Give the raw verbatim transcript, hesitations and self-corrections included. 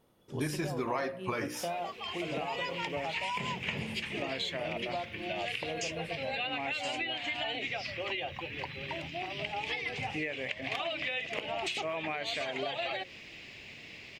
This is the right place. ये देखें, ओ माशाल्लाह।